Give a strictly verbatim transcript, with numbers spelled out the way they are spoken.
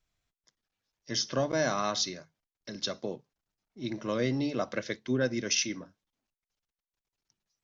Es troba a Àsia: el Japó, incloent-hi la prefectura d'Hiroshima.